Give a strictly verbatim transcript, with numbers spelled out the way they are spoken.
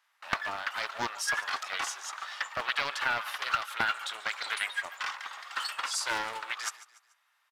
Uh, I won some of the cases, but we don't have enough land to make a living from. So we just